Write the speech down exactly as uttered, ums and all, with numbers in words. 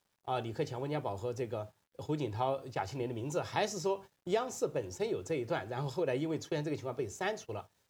啊，李克强、温家宝和这个胡锦涛、贾庆林的名字，还是说央视本身有这一段，然后后来因为出现这个情况被删除了？